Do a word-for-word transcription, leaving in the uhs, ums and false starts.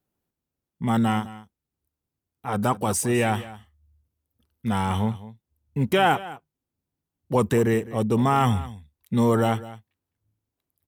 mana adakwasị ya n'ahụ. Nke a kpọtere ọdụm ahụ n'ụra